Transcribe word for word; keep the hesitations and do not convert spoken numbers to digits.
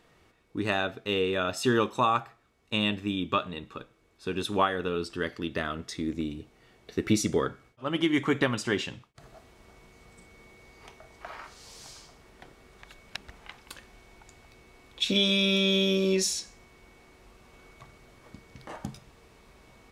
We have a uh, serial clock and the button input. So just wire those directly down to the, to the P C board. Let me give you a quick demonstration. Cheese!